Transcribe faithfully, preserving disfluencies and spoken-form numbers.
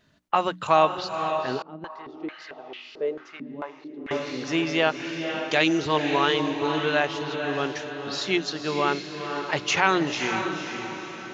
Other clubs and other districts have invented ways to make things easier. Games online, Border Dash is a good one, Trip Pursuit's a good one. I challenge you